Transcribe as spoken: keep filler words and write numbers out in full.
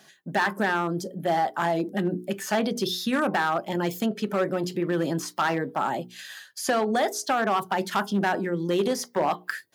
background that I am excited to hear about, and I think people are going to be really inspired by. So let's start off by talking about your latest book,